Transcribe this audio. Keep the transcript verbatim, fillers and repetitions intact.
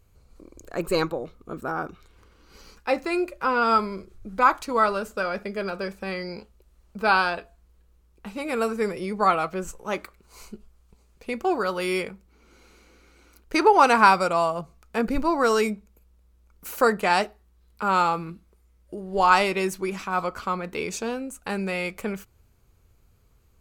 example of that. I think, um, back to our list, though, I think another thing that, I think another thing that you brought up is, like, people really, people want to have it all, and people really forget, um, why it is we have accommodations, and they can,